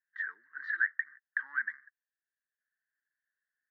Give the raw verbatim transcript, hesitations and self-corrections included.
till and selecting timing.